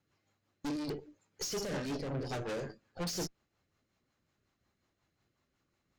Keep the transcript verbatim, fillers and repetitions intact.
Il s'établit comme graveur, concepteur